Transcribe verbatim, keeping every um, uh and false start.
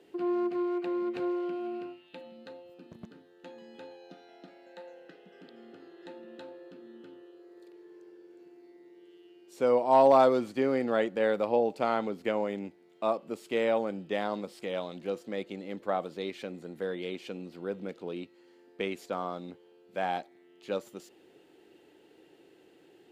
So all I was doing right there the whole time was going up the scale and down the scale and just making improvisations and variations rhythmically based on that, just the